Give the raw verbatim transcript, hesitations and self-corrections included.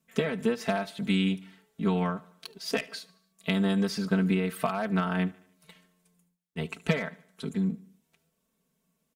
there, this has to be your six. And then this is going to be a five nine naked pair. So we can